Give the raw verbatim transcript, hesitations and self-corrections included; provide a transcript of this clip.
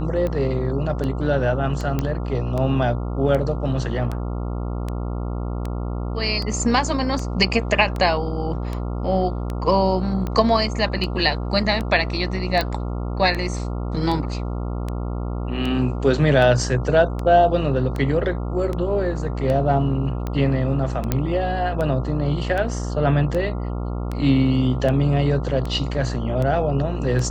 nombre de una película de Adam Sandler que no me acuerdo cómo se llama. Pues más o menos de qué trata o, o, o cómo es la película. Cuéntame para que yo te diga cuál es su nombre. Mm, pues mira, se trata, bueno, de lo que yo recuerdo es de que Adam tiene una familia, bueno, tiene hijas solamente y también hay otra chica señora, bueno, es